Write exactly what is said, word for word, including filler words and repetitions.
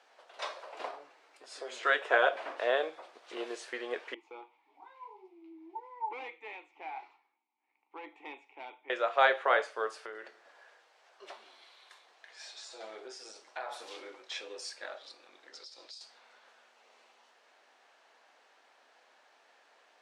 It's our stray cat, and Ian is feeding it pizza. Breakdance cat. Breakdance cat pays a high price for its food. So this is absolutely the chillest cat in existence.